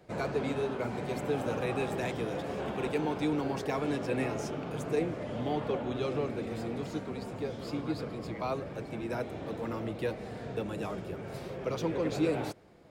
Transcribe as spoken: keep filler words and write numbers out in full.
de vida durant aquestes darreres dècades i per aquest motiu no mos caben els anells. Estem molt orgullosos de que la indústria turística sigui la principal activitat econòmica de Mallorca, però som conscients